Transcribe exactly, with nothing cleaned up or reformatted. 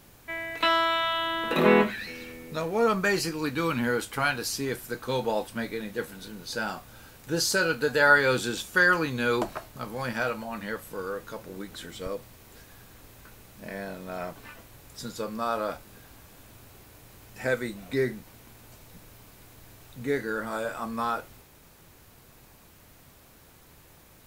Now what I'm basically doing here is trying to see if the cobalts make any difference in the sound. This set of D'Addarios is fairly new. I've only had them on here for a couple weeks or so. And uh, since I'm not a heavy gig gigger, I, I'm not